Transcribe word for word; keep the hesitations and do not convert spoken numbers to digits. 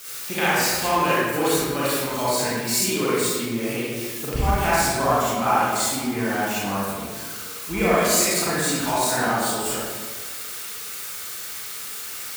Hey guys, Tom Leonard, voice of the Place from Call Center D C, go to Expedia. Hey, the podcast is brought to you by Expedia Interaction Marketing. We are a six hundred seat call center outsourcer